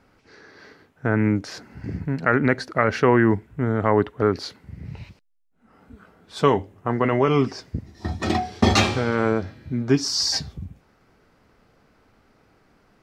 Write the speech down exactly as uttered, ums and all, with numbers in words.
And I'll, next I'll show you uh, how it welds. So I'm gonna weld uh, this